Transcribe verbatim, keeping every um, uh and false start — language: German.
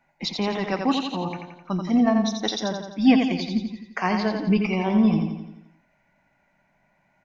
Es der Geburtsort von Finnlands bester Bierflächen, Kaiser Mikaelinen.